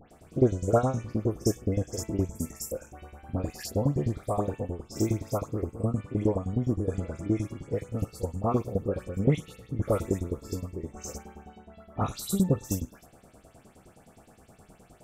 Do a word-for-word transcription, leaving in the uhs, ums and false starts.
Apesar de você pensa que exista, mas quando ele fala com você, ele está provando que ele é um amigo verdadeiro que quer transformá-lo completamente e fazer de você uma bênção. Assuma-se.